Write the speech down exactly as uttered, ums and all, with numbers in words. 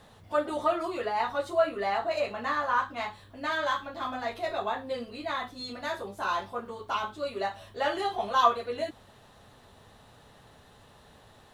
คนดูเขารู้อยู่แล้วเขาช่วยอยู่แล้วพระเอกมันน่ารักไงมันน่ารักมันทำอะไรแค่แบบว่าหนึ่งวินาทีมันน่าสงสารคนดูตามช่วยอยู่แล้วแล้วเรื่องของเราเนี่ยเป็นเรื่อง